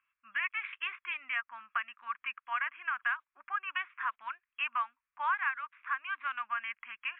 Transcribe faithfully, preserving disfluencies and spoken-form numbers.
British east India company কর্তৃক পরাধীনতা, উপনিবেশ স্থাপন এবং কর আরোপ স্থানীয় জনগণের থেকে